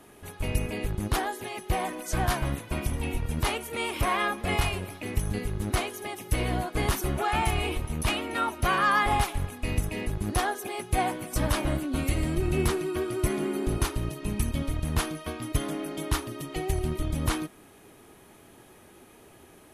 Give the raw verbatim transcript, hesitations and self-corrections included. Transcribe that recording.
Loves me better, makes me happy, makes me feel this way. Ain't nobody loves me better than you.